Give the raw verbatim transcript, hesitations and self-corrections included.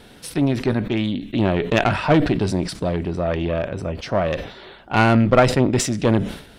This thing is going to be, you know, I hope it doesn't explode as I uh, as I try it. Um, but I think this is going to